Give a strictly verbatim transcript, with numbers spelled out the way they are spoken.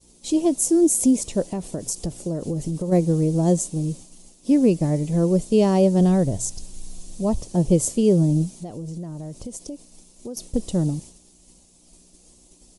She had soon ceased her efforts to flirt with Gregory Leslie. He regarded her with the eye of an artist. What of his feeling that was not artistic was paternal.